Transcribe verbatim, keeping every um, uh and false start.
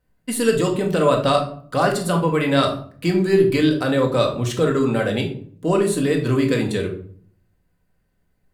పోలీసుల జోక్యం తర్వాత కాల్చి చంపబడిన కిమ్వీర్ గిల్ అనే ఒక ముష్కరుడు ఉన్నాడని పోలీసులే ధృవీకరించారు.